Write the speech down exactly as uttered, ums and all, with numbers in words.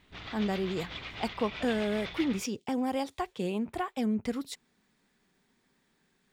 Andare via. Ecco, uhm, quindi sì, è una realtà che entra, è un'interruzio